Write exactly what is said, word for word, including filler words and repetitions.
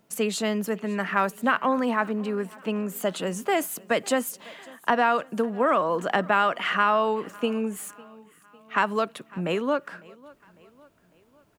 conversations within the house, not only having to do with things such as this, but just about the world, about how things have looked, may look,